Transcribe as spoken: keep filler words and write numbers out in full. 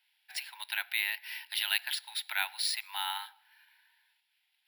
psychomoterapie a že lékařskou zprávu si má